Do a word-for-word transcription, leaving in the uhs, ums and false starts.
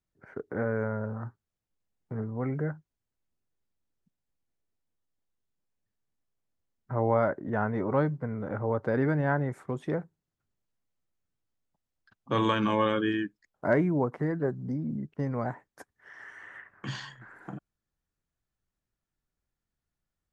آه في الفولجا. هو يعني قريب من، هو تقريبا يعني في روسيا. الله ينور عليك. ايوه كده، دي اتنين واحد.